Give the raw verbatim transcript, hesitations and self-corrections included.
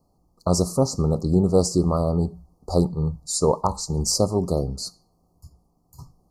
As a freshman at the University of Miami, Payton saw action in several games.